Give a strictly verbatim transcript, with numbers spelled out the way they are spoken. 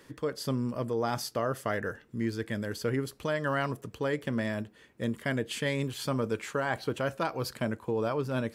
He put some of the Last Starfighter music in there. So he was playing around with the play command and kind of changed some of the tracks, which I thought was kind of cool. That was unexpected.